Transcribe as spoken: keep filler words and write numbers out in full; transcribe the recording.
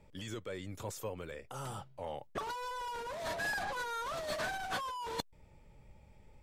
L'isopaïne transforme les A en